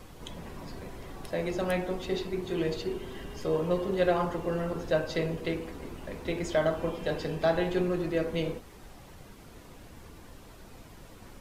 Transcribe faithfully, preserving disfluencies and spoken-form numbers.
I guess আমরা একদম শেষের দিকে চলে এসেছি। সো নতুন যারা এন্টারপ্রেনার হতে যাচ্ছেন, টেক টেক স্টার্ট আপ করতে যাচ্ছেন, তাদের জন্য যদি আপনি